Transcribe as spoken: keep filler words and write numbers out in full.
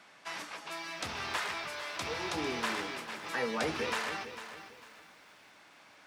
Ooh, I like it.